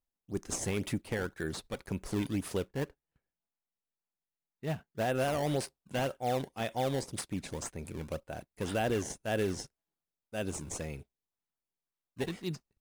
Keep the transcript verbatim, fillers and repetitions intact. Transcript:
with the same two characters, but completely flipped it. Yeah, that that almost that al- I almost am speechless thinking about that because that is that is that is insane. It, it,